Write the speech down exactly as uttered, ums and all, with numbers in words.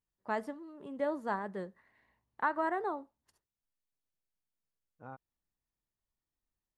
quase um endeusada. Agora não.